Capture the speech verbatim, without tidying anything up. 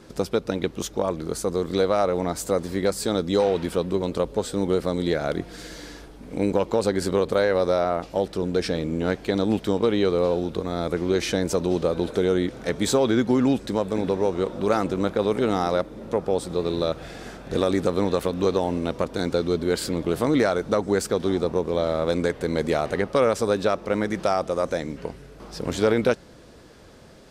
L'aspetto anche più squallido è stato rilevare una stratificazione di odi fra due contrapposti nuclei familiari, un qualcosa che si protraeva da oltre un decennio e che nell'ultimo periodo aveva avuto una recrudescenza dovuta ad ulteriori episodi, di cui l'ultimo è avvenuto proprio durante il mercato rionale a proposito della, della lite avvenuta fra due donne appartenenti ai due diversi nuclei familiari, da cui è scaturita proprio la vendetta immediata, che però era stata già premeditata da tempo. Siamo